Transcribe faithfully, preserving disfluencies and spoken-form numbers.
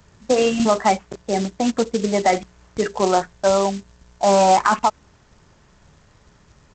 tem locais pequenos, sem possibilidade de circulação, é, a falta